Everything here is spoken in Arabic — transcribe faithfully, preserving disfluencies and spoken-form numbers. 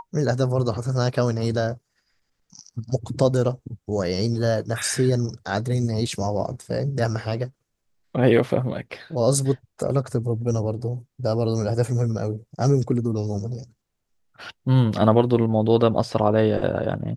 من الأهداف برضه حطيت إن أنا أكون عيلة مقتدرة، وعيلة نفسيا قادرين نعيش مع بعض، فاهم؟ دي أهم حاجة. ايوه فاهمك. وأظبط علاقتي بربنا برضه، ده برضه من الأهداف المهمة أوي، أهم من كل دول عموما يعني. امم انا برضو الموضوع ده مأثر عليا يعني.